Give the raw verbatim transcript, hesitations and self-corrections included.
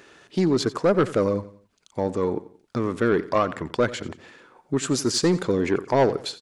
He was a clever fellow, although of a very odd complexion, which was the same color as your olives.